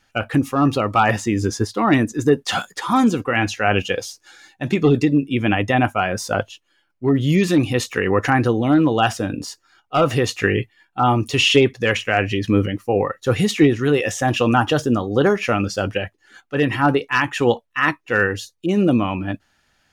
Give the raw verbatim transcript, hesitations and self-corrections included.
uh, confirms our biases as historians, is that t- tons of grand strategists and people who didn't even identify as such were using history. We're trying to learn the lessons of history um, to shape their strategies moving forward. So history is really essential, not just in the literature on the subject, but in how the actual actors in the moment